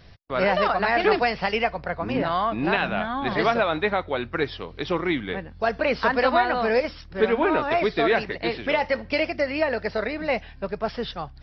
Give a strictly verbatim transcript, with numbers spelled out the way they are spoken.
Era de comer, gente... no pueden salir a comprar comida. No, claro, nada. No, Le llevas eso. la bandeja cual preso. Es horrible. Bueno, cual preso, pero tomado... bueno, pero es... Pero, pero bueno, no, te fuiste de viaje. Eh, espérate, ¿querés que te diga lo que es horrible? Lo que pasé yo.